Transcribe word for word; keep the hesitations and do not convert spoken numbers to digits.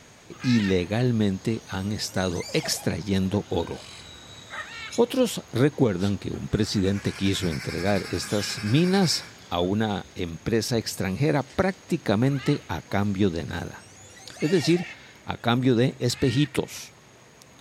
ilegalmente han estado extrayendo oro. Otros recuerdan que un presidente quiso entregar estas minas a una empresa extranjera prácticamente a cambio de nada, es decir, a cambio de espejitos.